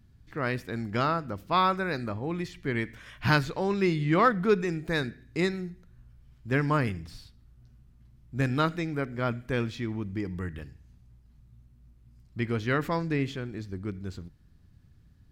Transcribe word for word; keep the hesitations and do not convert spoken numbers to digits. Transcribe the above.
Christ and God, the Father and the Holy Spirit has only your good intent in their minds, then nothing that God tells you would be a burden. Because your foundation is the goodness of God.